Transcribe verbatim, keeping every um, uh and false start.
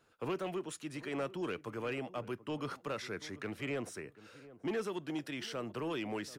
В этом выпуске «Дикой натуры» поговорим об итогах прошедшей конференции. Меня зовут Дмитрий Шандро, и мой